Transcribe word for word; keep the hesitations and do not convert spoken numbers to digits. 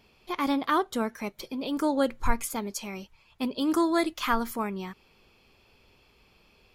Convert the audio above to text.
At an outdoor crypt in Inglewood Park Cemetery in Inglewood, California.